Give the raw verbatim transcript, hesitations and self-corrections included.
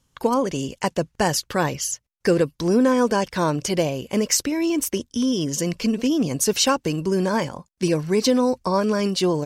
Quality at the best price. Go to Blue Nile dot com today and experience the ease and convenience of shopping Blue Nile, the original online jeweler